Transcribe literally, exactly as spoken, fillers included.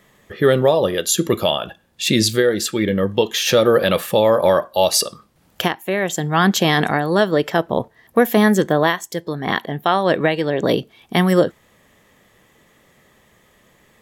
here in Raleigh at SuperCon. She's very sweet, and her books Shudder and Afar are awesome. Kat Ferris and Ron Chan are a lovely couple. We're fans of The Last Diplomat and follow it regularly, and we look